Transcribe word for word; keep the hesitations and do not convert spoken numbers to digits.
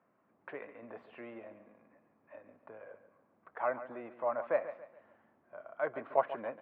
trade industry and, and uh, currently foreign affairs. Uh, I've been fortunate